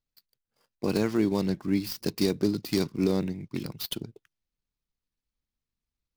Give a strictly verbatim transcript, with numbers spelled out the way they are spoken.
but everyone agrees that the ability of learning belongs to it.